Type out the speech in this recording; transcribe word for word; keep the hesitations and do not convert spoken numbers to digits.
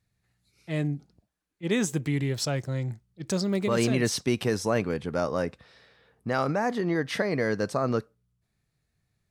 And it is the beauty of cycling. It doesn't make any sense. Well, you need to speak his language about like, now imagine you're a trainer that's on the